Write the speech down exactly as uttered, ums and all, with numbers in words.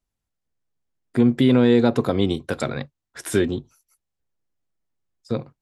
軍ピーの映画とか見に行ったからね。普通に。そう。